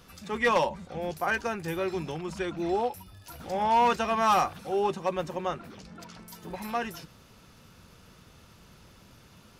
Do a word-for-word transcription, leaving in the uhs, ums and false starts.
저기요. 어 빨간 대갈군 너무 세고. 어 잠깐만. 오 잠깐만 잠깐만. 좀 한 마리 주...